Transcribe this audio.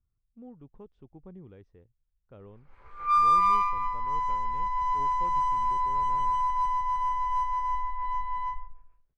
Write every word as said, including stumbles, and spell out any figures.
মোৰ দুখত চকুপানী ওলাইছে কাৰণ মই মোৰ সন্তানৰ কাৰণে ঔষধ কিনিব পৰা নাই।